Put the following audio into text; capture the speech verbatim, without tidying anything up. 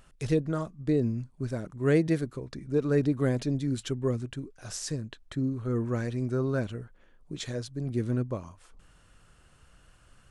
It had not been without great difficulty that Lady Grant induced her brother to assent to her writing the letter which has been given above.